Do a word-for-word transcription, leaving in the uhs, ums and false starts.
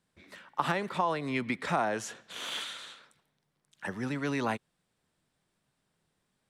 I'm calling you because I really, really like